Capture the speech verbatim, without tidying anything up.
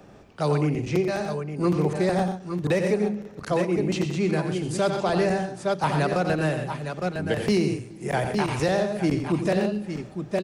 قوانين تجينا ننظروا فيها، لكن القوانين مش تجينا مش نصادقوا عليها. احنا برلمان، احنا برلمان في يعني احزاب، في كتل، في كتل